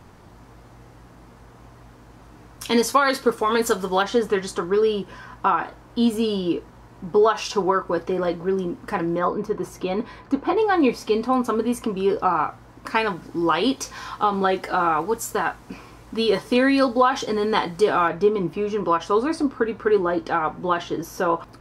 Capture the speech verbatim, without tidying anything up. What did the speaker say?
And as far as performance of the blushes, they're just a really uh, easy blush to work with. They like really kind of melt into the skin. Depending on your skin tone, some of these can be uh, kind of light. Um, like, uh, what's that? The Ethereal blush and then that uh, Dim Infusion blush. Those are some pretty, pretty light uh, blushes. So